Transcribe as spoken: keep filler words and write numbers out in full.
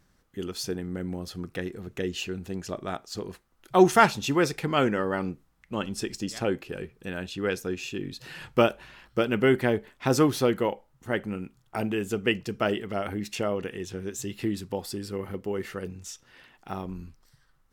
you'll have seen in Memoirs from a Ga- of a Geisha and things like that, sort of old-fashioned. She wears a kimono around nineteen sixties yeah. Tokyo, you know, she wears those shoes. But but Nobuko has also got pregnant, and there's a big debate about whose child it is, whether it's Ikuza boss's or her boyfriend's. Um,